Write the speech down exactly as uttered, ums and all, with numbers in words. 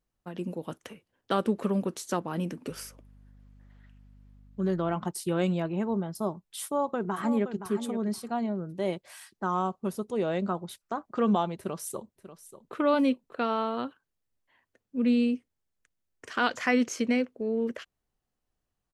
말인 것 같아. 나도 그런 거 진짜 많이 느꼈어. 오늘 너랑 같이 여행 이야기 해보면서 추억을 많이 이렇게 들춰보는 시간이었는데, 나 벌써 또 여행 가고 싶다? 그런 마음이 들었어. 들었어. 그러니까 우리 다 잘 지내고